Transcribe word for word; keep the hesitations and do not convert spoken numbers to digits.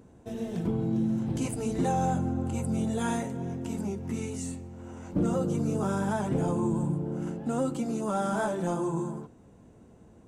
Give me love, give me light, give me peace. No, give me wahala, oh. No, give me wahala, oh.